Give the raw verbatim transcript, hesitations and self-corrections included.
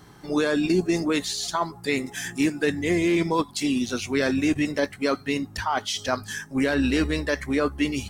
We are living with something in the name of Jesus. We are living that we have been touched. Um, we are living that we have been